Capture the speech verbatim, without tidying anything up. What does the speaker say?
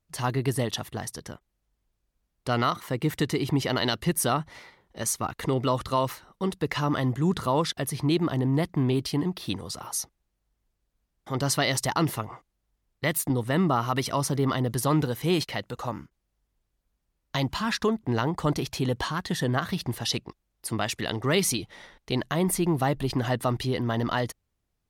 Tage Gesellschaft leistete. Danach vergiftete ich mich an einer Pizza, es war Knoblauch drauf, und bekam einen Blutrausch, als ich neben einem netten Mädchen im Kino saß. Und das war erst der Anfang. Letzten November habe ich außerdem eine besondere Fähigkeit bekommen. Ein paar Stunden lang konnte ich telepathische Nachrichten verschicken, zum Beispiel an Gracie, den einzigen weiblichen Halbvampir in meinem Alt,